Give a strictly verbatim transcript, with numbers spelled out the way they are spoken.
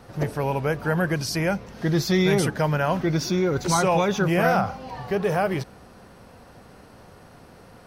Me for a little bit. Grimmer, good to see you. Good to see you. Thanks for coming out. Good to see you. It's my so, pleasure, yeah, friend. Good to have you.